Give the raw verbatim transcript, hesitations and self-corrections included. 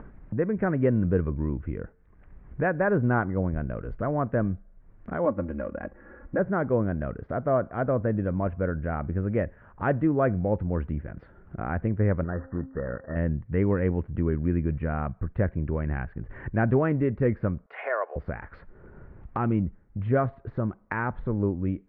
they've been kind of getting a bit of a groove here. That that is not going unnoticed. I want them, I want them to know that. That's not going unnoticed. I thought I thought they did a much better job because, again, I do like Baltimore's defense. Uh, I think they have a nice group there, and they were able to do a really good job protecting Dwayne Haskins. Now, Dwayne did take some terrible sacks. I mean, just some absolutely